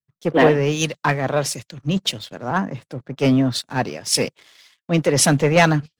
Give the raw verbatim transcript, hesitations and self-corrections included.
que Claro. puede ir a agarrarse estos nichos, ¿verdad? Estos pequeños áreas, sí. Muy interesante, Diana.